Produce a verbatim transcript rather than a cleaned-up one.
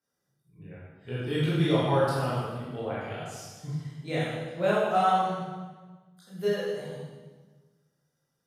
Yeah. It it could be a hard time for people like us. Yeah. Well, um, the